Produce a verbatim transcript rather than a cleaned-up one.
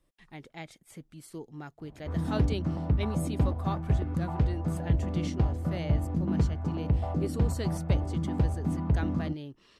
and at Tshepiso Makwetla. The Gauteng M E C for Cooperative Governance and Traditional Affairs, Poma Shatile, is also expected to visit Tsekampaneng.